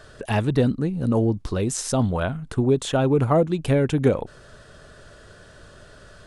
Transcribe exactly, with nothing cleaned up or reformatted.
Evidently an old place somewhere to which I would hardly care to go.